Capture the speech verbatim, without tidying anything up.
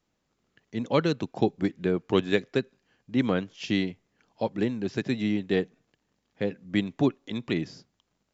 in order to cope with the projected demand she outlined the strategy that had been put in place